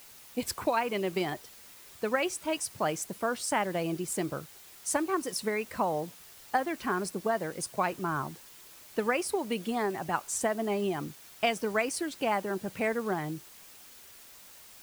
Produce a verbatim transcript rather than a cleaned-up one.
It's quite an event. The race takes place the first Saturday in December. Sometimes it's very cold. Other times the weather is quite mild. The race will begin about seven a m As the racers gather and prepare to run,